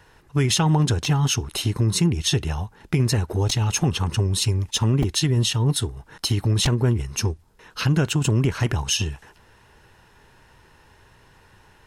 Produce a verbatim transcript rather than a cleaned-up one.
为伤亡者家属提供心理治疗，并在国家创伤中心成立支援小组，提供相关援助。韩德洙总理还表示，